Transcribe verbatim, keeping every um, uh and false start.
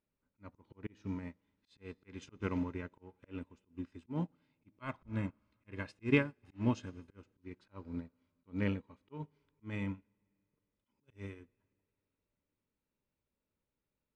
να προχωρήσουμε σε περισσότερο μοριακό έλεγχο στον πληθυσμό. Υπάρχουν εργαστήρια, δημόσια βεβαίως, που διεξάγουν τον έλεγχο αυτό, με ε,